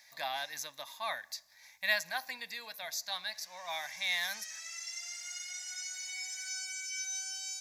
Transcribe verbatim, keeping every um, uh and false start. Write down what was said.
God is of the heart. It has nothing to do with our stomachs or our hands